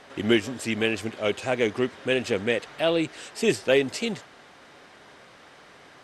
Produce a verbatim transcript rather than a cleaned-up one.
Emergency Management Otago Group Manager Matt Alley says they intend